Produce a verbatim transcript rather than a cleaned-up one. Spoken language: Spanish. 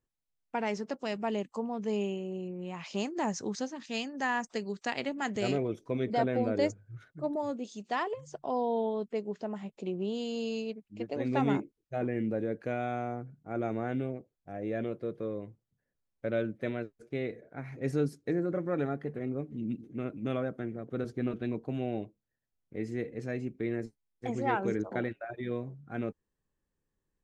Para eso te puedes valer como de agendas. ¿Usas agendas? ¿Te gusta? ¿Eres más Ya me de, buscó mi de apuntes calendario. como digitales o te gusta más escribir? ¿Qué Yo te tengo gusta más? mi calendario acá a la mano, ahí anoto todo. Pero el tema es que, ah, eso es, ese es otro problema que tengo, y no, no lo había pensado, pero es que no tengo como ese, esa disciplina, ese Ese juicio de coger el hábito. calendario, anotar